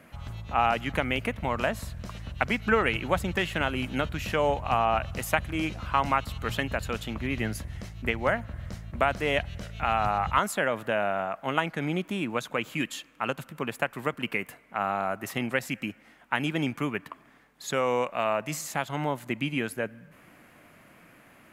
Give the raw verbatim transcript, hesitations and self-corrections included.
uh, you can make it, more or less. A bit blurry. It was intentionally not to show uh, exactly how much percentage of ingredients they were, but the uh, answer of the online community was quite huge. A lot of people start to replicate uh, the same recipe and even improve it. So uh, this is some of the videos that